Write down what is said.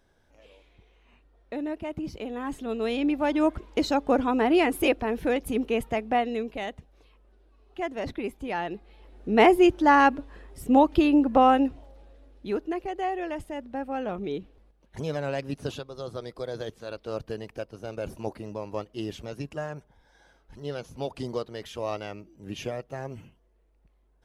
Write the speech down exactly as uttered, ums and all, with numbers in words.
Önöket is, én László Noémi vagyok, és akkor, ha már ilyen szépen fölcímkéztek bennünket, kedves Krisztián, mezitláb, smokingban, jut neked erről eszedbe valami? Nyilván a legviccesebb az az, amikor ez egyszerre történik, tehát az ember smokingban van és mezitláb. Nyilván smokingot még soha nem viseltem.